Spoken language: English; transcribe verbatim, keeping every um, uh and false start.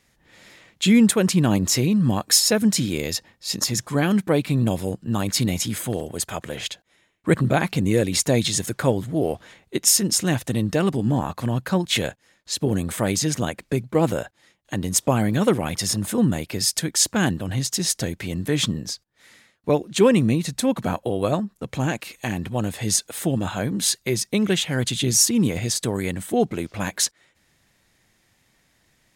June twenty nineteen marks seventy years since his groundbreaking novel nineteen eighty-four was published. Written back in the early stages of the Cold War, it's since left an indelible mark on our culture, spawning phrases like Big Brother, and inspiring other writers and filmmakers to expand on his dystopian visions. Well, joining me to talk about Orwell, the plaque, and one of his former homes is English Heritage's senior historian for Blue Plaques,